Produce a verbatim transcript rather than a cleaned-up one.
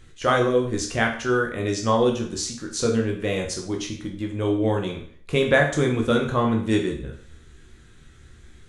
Shiloh, his capture, and his knowledge of the secret southern advance of which he could give no warning, came back to him with uncommon vividness.